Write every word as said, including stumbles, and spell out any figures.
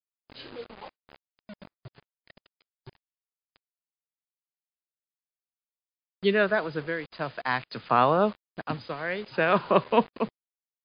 You know, that was a very tough act to follow. I'm sorry. So